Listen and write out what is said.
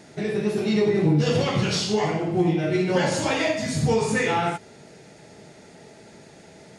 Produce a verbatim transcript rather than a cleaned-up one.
de votre choix. Mais soyez disposés